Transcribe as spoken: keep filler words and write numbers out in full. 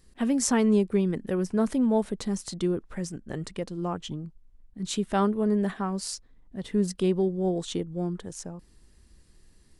Having signed the agreement, there was nothing more for Tess to do at present than to get a lodging, and she found one in the house at whose gable wall she had warmed herself.